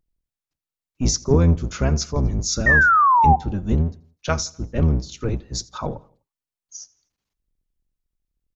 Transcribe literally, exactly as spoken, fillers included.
He's going to transform himself into the wind just to demonstrate his power.